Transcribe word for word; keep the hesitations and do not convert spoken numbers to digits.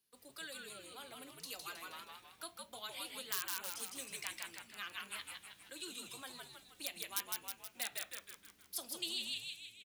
กูก็เลยงงว่าแล้วมันเกี่ยวอะไรวะก็ก็บอสให้เวลาอาทิตย์นึงในการทำงานอันเนี้ยแล้วอยู่ๆก็มันเปลี่ยนวันแบบแบบส่งพวกนี้